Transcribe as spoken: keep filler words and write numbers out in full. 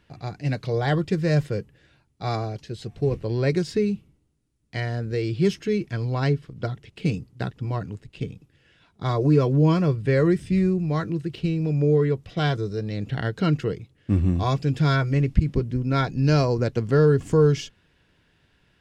uh, in a collaborative effort uh, to support the legacy and the history and life of Doctor King, Doctor Martin Luther King. Uh, we are one of very few Martin Luther King memorial plazas in the entire country. Mm-hmm. Oftentimes, many people do not know that the very first